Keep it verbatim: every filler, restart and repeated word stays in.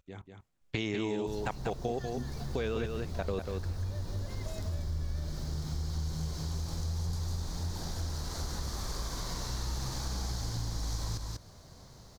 ya, ya. Pero tampoco puedo detectar otra. otra.